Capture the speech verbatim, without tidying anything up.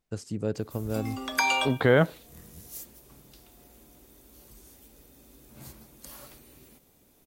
dass die weiterkommen werden. Okay.